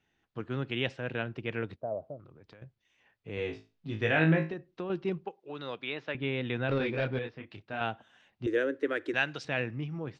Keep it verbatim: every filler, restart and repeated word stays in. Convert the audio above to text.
porque uno quería saber realmente qué era lo que estaba pasando, ¿cachai? Eh, literalmente todo el tiempo uno no piensa que Leonardo DiCaprio es el que está literalmente maquinándose al mismo